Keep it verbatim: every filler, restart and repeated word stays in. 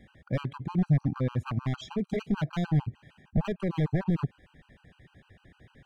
το οποίο θα θαυμάσω και έχει να κάνει με το λεγόμενο